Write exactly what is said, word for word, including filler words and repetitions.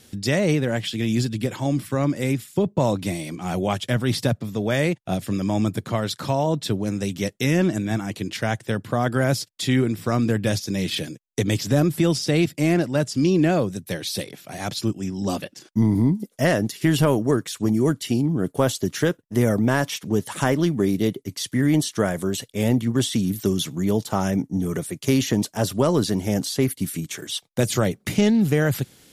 Today, they're actually going to use it to get home from a football game. I watch every step of the way uh, from the moment the car's called to when they get in, and then I can track their progress to and from their destination. It makes them feel safe, and it lets me know that they're safe. I absolutely love it. Mm-hmm. And here's how it works. When your team requests a trip, they are matched with highly rated, experienced drivers, and you receive those real-time notifications as well as enhanced safety features. That's right. PIN verification